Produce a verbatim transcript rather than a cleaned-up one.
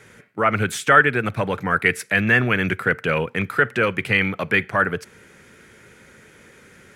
Robinhood started in the public markets and then went into crypto, and crypto became a big part of its